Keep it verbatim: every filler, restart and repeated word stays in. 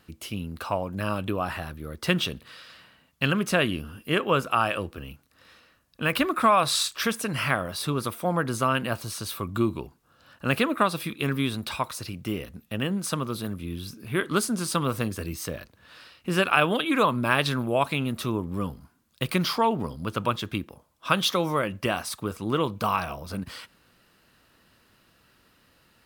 eighteen called Now Do I Have Your Attention? And let me tell you, it was eye-opening. And I came across Tristan Harris, who was a former design ethicist for Google. And I came across a few interviews and talks that he did. And in some of those interviews, here, listen to some of the things that he said. He said, I want you to imagine walking into a room, a control room with a bunch of people, hunched over a desk with little dials. And